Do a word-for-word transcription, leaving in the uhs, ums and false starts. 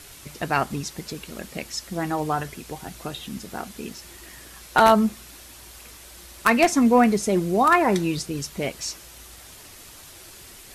about these particular picks, because I know a lot of people had questions about these. Um, I guess I'm going to say why I use these picks.